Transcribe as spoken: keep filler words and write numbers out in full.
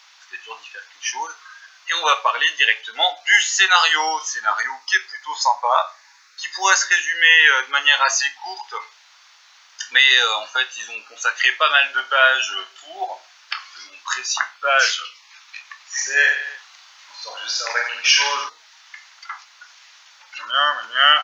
je vais toujours faire quelque chose. Et on va parler directement du scénario, scénario qui est plutôt sympa, qui pourrait se résumer de manière assez courte, mais euh, en fait ils ont consacré pas mal de pages pour. Mon précis de page, c'est, je servais quelque chose.